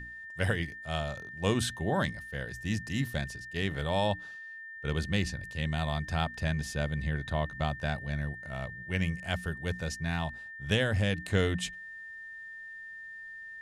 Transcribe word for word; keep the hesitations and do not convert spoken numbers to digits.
very uh, low-scoring affairs. These defenses gave it all, but it was Mason that came out on top ten to seven. Here to talk about that winner, uh, winning effort with us now, their head coach,